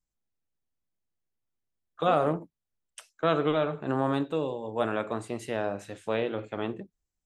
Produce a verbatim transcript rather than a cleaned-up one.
Claro, claro, claro. En un momento, bueno, la conciencia se fue, lógicamente.